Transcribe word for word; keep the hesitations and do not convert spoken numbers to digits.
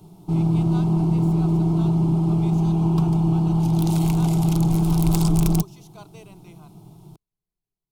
ਠੇਕੇਦਾਰ ਅਤੇ ਸਿਆਸਤਦਾਨ ਹਮੇਸ਼ਾ ਲੋਕਾਂ ਦੀ ਮਦਦ ਕਰਨ ਦੀ ਕੋਸ਼ਿਸ਼ ਕਰਦੇ ਰਹਿੰਦੇ ਹਨ।